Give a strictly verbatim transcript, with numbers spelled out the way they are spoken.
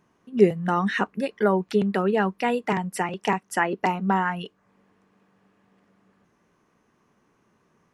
元朗合益路見到有雞蛋仔格仔餅賣